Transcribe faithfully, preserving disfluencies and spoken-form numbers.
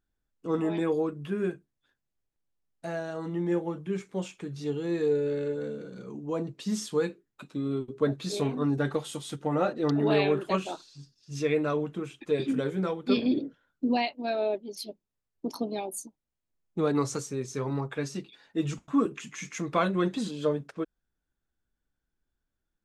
En Ouais. numéro deux, euh, en numéro deux, je pense que je te dirais euh, One Piece, ouais. que- One Piece, on, Ok. on est d'accord sur ce point-là. Et en Ouais, numéro on est trois, je, d'accord. je dirais Naruto. Je t'ai- Tu l'as vu, Mm, Naruto? mm. Ouais, ouais, ouais, bien sûr. Faut trop bien aussi. Ouais, non, ça, c'est c'est vraiment un classique. Et du coup, tu, tu, tu me parlais de One Piece, j'ai envie de te